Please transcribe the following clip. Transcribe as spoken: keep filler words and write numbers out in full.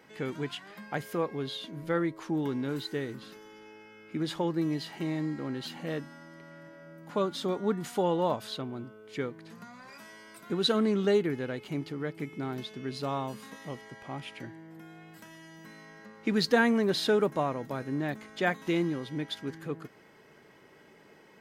coat, which I thought was very cool in those days. He was holding his hand on his head, quote, so it wouldn't fall off, someone joked. It was only later that I came to recognize the resolve of the posture. He was dangling a soda bottle by the neck, Jack Daniels mixed with Coca-Cola.